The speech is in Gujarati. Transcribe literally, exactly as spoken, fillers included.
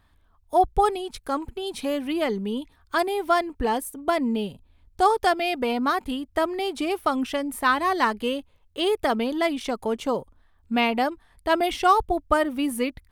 ઓપ્પોની જ કંપની છે રિયલમી અને વનપ્લસ બંને. તો તમે બેમાંથી તમને જે ફંક્શન સારા લાગે એ તમે લઈ શકો છો. મૅડમ તમે શૉપ ઉપર વિઝિટ